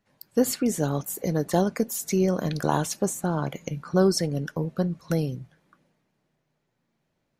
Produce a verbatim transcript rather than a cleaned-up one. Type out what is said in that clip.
This results in a delicate steel and glass facade enclosing an open plane.